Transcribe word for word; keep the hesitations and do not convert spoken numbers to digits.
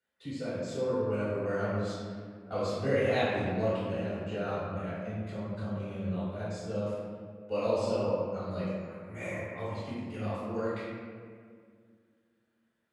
two-sided sword or whatever, where I was I was very happy and lucky to have a job and have income coming in and all that stuff, but also, I'm like I'm like, "Man, all these people get off work"